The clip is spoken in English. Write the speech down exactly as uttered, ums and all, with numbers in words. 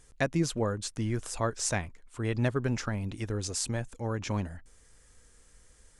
At these words, the youth's heart sank, for he had never been trained either as a smith or a joiner.